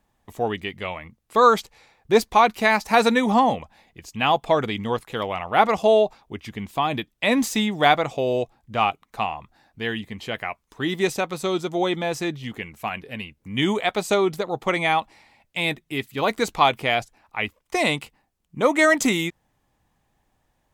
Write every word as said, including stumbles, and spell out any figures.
Before we get going, first, this podcast has a new home. It's now part of the North Carolina Rabbit Hole, which you can find at n c rabbit hole dot com. There you can check out previous episodes of Away Message. You can find any new episodes that we're putting out. And if you like this podcast, I think, no guarantees,